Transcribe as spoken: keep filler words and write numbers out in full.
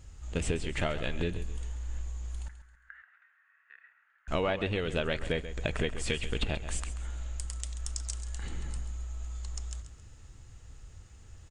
that says your trial ended. Oh, what I did here was I right clicked, I clicked search for text.